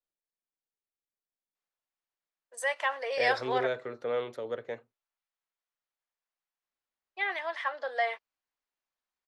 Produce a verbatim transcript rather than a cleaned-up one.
ازيك عاملة ايه؟ ايه الحمد لله، اخبارك؟ كله تمام. انت اخبارك ايه؟ يعني اهو الحمد لله.